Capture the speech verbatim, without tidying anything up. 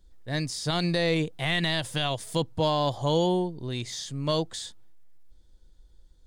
Then Sunday, N F L football. Holy smokes.